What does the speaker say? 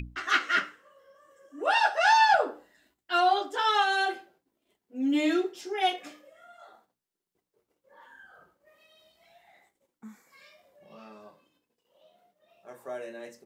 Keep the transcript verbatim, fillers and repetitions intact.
Woohoo! Old dog. New trick. Wow. Our Friday nights